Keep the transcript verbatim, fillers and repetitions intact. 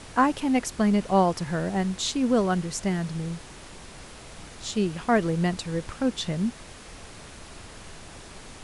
I can explain it all to her, and she will understand me." She hardly meant to reproach him.